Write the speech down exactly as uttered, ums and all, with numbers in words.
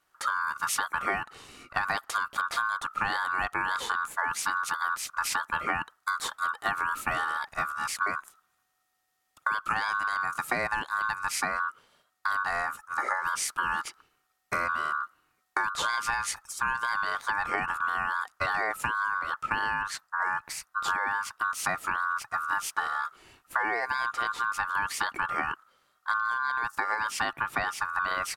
to the Sacred Heart, and that to continue to pray in reparation for sins against the Sacred Heart each and every Friday of this month. We pray in the name of the Father, and of the Son, and of the Holy Spirit. Amen. O Jesus, through the Immaculate Heart of Mary, I offer you my prayers, works, joys, and sufferings of this day, for all the intentions of your Sacred Heart, in union with the holy sacrifice of the Mass